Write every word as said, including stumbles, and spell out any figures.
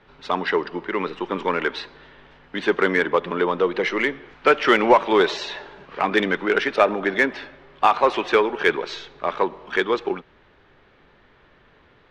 სამუშაო ჯგუფი, რომელსაც უხელმძღვანელებს ვიცე-პრემიერი ბატონ ლევან დავითაშვილი და ჩვენ უახლოეს რამდენიმე კვირაში წარმოგიდგენთ ახალ სოციალურ ხედვას, ახალ ხედვას